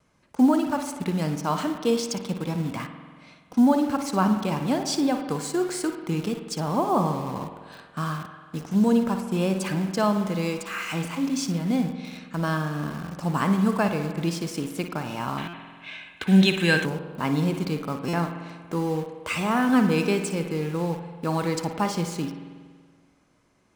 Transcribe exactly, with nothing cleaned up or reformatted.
굿모닝 팝스 들으면서 함께 시작해보려 합니다. 굿모닝 팝스와 함께하면 실력도 쑥쑥 늘겠죠. 아, 이 굿모닝 팝스의 장점들을 잘 살리시면은 아마 더 많은 효과를 누리실 수 있을 거예요. 동기부여도 많이 해드릴 거고요. 또 다양한 매개체들로 영어를 접하실 수 있고